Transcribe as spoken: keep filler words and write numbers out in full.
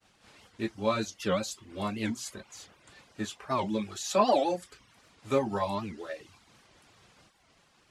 It was just one instance. His problem was solved the wrong way.